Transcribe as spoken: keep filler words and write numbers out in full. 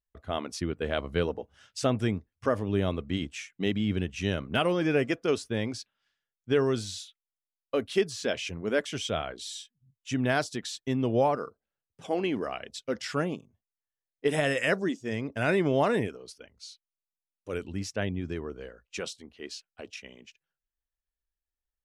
dot com and see what they have available. Something preferably on the beach, maybe even a gym. Not only did I get those things, there was a kids session with exercise, gymnastics in the water, pony rides, a train. It had everything, and I didn't even want any of those things. But at least I knew they were there, just in case I changed.